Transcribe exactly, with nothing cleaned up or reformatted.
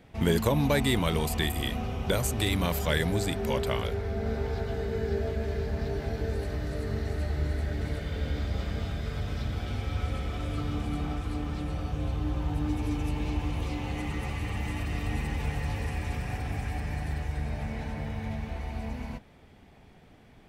Willkommen bei gamerlos punkt de, das gamerfreie Musikportal.